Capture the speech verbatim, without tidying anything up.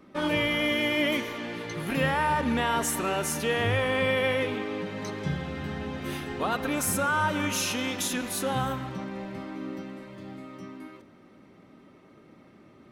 Время страстей, потрясающих сердца.